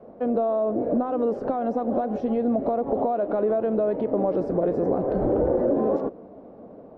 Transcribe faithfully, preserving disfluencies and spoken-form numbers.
Verujem da, naravno da se kao i na svakom takmičenju idemo korak po korak, ali verujem da ova ekipa može da se bori za zlato.